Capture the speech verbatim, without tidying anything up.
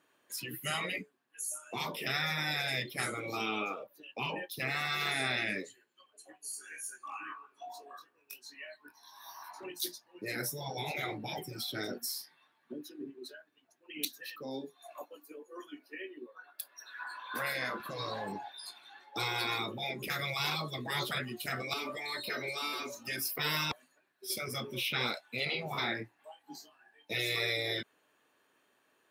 You feel me? Okay, Kevin Love. Okay. Yeah, it's a little long on both these shots. Cool. Real cool. Uh, boom, Kevin Love. LeBron trying to get Kevin Love going. Kevin Love gets fouled. Sends up the shot anyway. And